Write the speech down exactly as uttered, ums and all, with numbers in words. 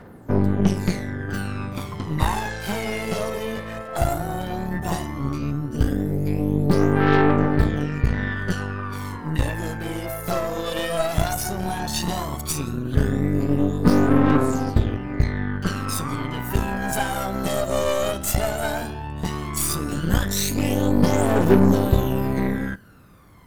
Much we'll never know.